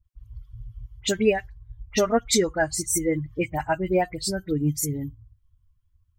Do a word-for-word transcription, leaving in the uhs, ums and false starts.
Txoriak txorrotxioka hasi ziren eta abereak esnatu egin ziren.